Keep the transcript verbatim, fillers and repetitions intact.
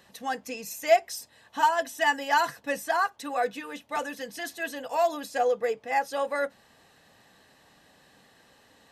twenty-six. Hag Sameach Pesach to our Jewish brothers and sisters and all who celebrate Passover.